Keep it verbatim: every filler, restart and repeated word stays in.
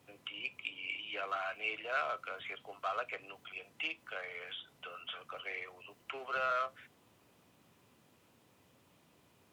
antic i, i a l'anella que circumval aquest nucli antic, que és doncs, el carrer u d'octubre,